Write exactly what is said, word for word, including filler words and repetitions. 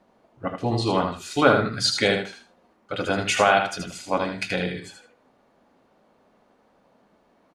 Rapunzel and Flynn escape, but are then trapped in a flooding cave.